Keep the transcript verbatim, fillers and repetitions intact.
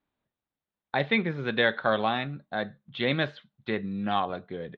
I think this is a Derek Carr line. Uh, Jameis did not look good